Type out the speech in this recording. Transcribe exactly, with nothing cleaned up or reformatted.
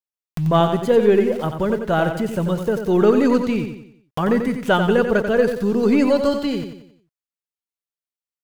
मागच्या वेळी आपण कारची समस्या सोडवली होती आणि ती चांगल्या प्रकारे सुरूही होत होती.